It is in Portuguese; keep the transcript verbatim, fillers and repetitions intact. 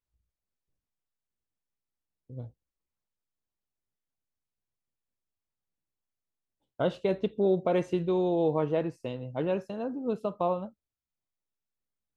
Acho que é tipo parecido o Rogério Ceni. Rogério Ceni é do São Paulo, né?